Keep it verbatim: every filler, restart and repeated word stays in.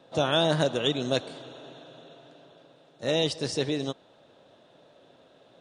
تعاهد علمك. ايش تستفيد من